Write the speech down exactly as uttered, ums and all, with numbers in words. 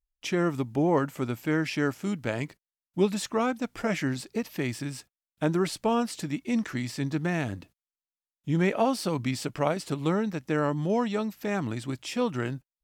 chair of the board for the Fair Share Food Bank, will describe the pressures it faces and the response to the increase in demand. You may also be surprised to learn that there are more young families with children